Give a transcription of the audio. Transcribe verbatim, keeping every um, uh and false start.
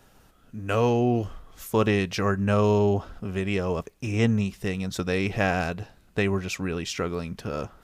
no footage or no video of anything, and so they had they were just really struggling to